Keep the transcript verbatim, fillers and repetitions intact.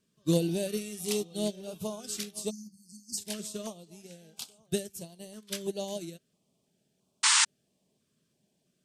گل بریزید نقل پاشید شادیش شادیه به تن مولای